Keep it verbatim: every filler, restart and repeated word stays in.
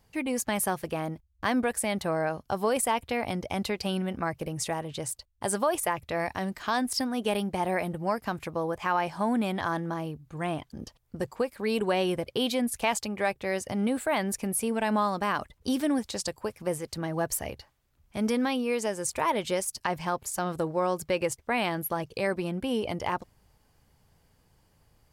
Introduce myself again. I'm Brooke Santoro, a voice actor and entertainment marketing strategist. As a voice actor, I'm constantly getting better and more comfortable with how I hone in on my brand. The quick-read way that agents, casting directors, and new friends can see what I'm all about, even with just a quick visit to my website. And in my years as a strategist, I've helped some of the world's biggest brands like Airbnb and Apple